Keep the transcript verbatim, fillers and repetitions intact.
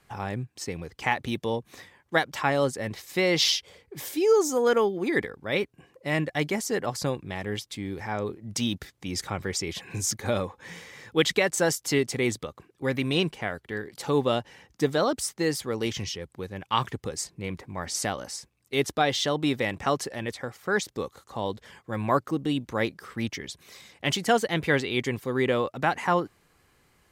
time. Same with cat people. Reptiles and fish feels a little weirder, right? And I guess it also matters to how deep these conversations go. Which gets us to today's book, where the main character, Tova, develops this relationship with an octopus named Marcellus. It's by Shelby Van Pelt, and it's her first book called Remarkably Bright Creatures. And she tells N P R's Adrian Florido about how